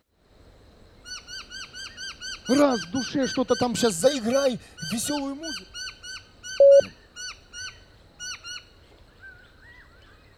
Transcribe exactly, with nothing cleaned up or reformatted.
Раз в душе что-то там сейчас заиграй, веселую музыку.